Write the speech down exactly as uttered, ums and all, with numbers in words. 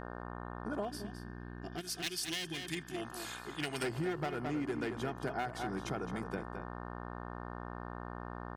Isn't that awesome? I just, I just love when people, you know, when they hear about a need and they jump to action, they try to meet that.